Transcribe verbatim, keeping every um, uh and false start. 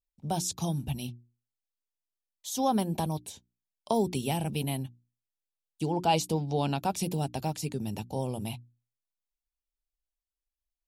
Bus Company. Suomentanut Outi Järvinen. Julkaistu vuonna kaksituhattakaksikymmentäkolme.